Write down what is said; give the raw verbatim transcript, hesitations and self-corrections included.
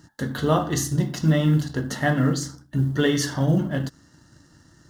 The club is nicknamed the Tanners and plays home at